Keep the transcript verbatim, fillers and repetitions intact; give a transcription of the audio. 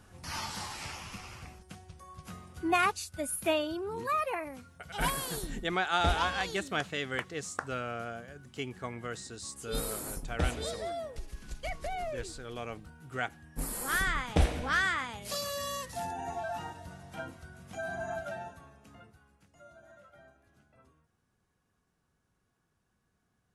Match the same letter. Hey. Yeah, my, uh, I, I guess my favorite is the, the King Kong versus the Tyrannosaur. There's a lot of grap. Why? Why?